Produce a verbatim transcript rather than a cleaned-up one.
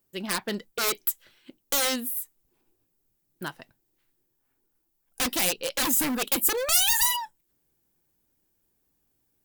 happened. It is nothing. Okay, it is something. It's amazing!